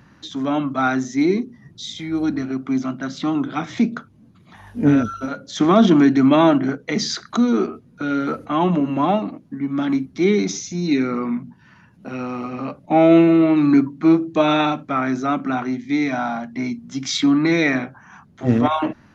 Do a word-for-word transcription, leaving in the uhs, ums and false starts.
souvent basé sur des représentations graphiques. Mmh. Euh, souvent, je me demande, est-ce que euh, à un moment, l'humanité, si euh, euh, on ne peut pas, par exemple, arriver à des dictionnaires pouvant mmh.